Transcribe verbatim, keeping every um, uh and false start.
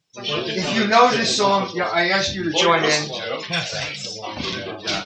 If you know this song, yeah, I ask you to join in.